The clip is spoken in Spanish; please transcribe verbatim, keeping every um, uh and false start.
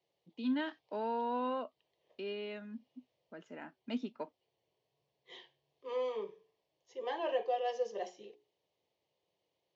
Argentina o... Eh, ¿cuál será? México. Mm, si mal no recuerdo, eso es Brasil.